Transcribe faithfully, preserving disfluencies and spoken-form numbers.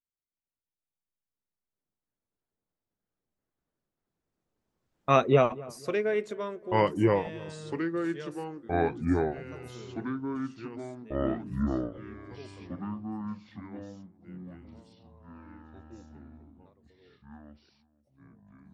あ、いや、それが一番こう、あ、いや、それが一番こう、あ、いや、それが一番こう、あ、いや、それが一番こう、